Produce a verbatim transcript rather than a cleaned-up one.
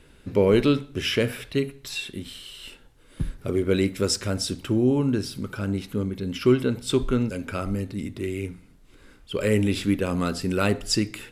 Beutelt, beschäftigt. Ich habe überlegt, was kannst du tun? Das, man kann nicht nur mit den Schultern zucken. Dann kam mir die Idee, so ähnlich wie damals in Leipzig,